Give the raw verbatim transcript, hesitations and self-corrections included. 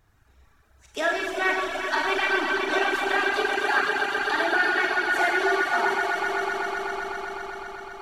Chtěli jsme, aby nám vyrostla dívka, ale máme celý úkol.